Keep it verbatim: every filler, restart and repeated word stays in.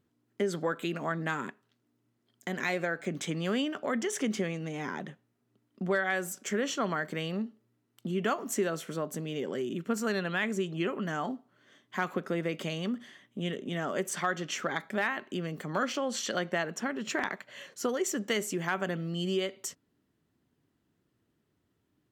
is working or not, and either continuing or discontinuing the ad. Whereas traditional marketing, you don't see those results immediately. You put something in a magazine, you don't know how quickly they came. You, you know, it's hard to track that. Even commercials, shit like that, it's hard to track. So at least with this, you have an immediate